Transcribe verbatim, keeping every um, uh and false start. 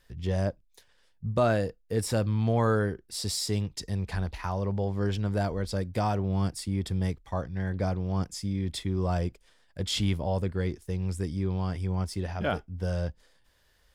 Jet, but it's a more succinct and kind of palatable version of that, where it's like, God wants you to make partner. God wants you to like achieve all the great things that you want. He wants you to have yeah. the, the